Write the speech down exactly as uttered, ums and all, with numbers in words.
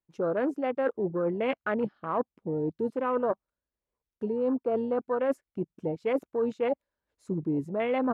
Insurance letter उगडलें आनी हांव पळयतूच रावलों. क्लेम केल्ले परस कितलेशेच पयशे सुबेज मेळ्ळे म्हाका.